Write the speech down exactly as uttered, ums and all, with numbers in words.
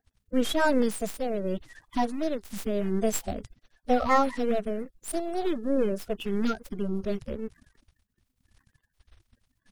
We shall necessarily have little to say on this head. There are, however, some little rules which are not to be neglected.